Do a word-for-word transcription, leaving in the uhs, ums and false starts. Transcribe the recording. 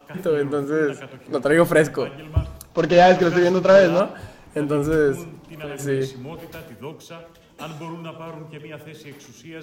Entonces lo traigo fresco. Porque ya es que lo estoy viendo otra vez, ¿no? Entonces, sí.